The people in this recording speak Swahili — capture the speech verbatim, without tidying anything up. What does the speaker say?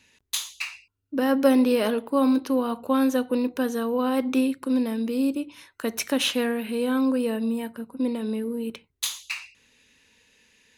Baba ndiye alikuwa mtu wa kwanza kunipa zawadi kumi na mbili katika sherehe yangu ya miaka kumi na miwili.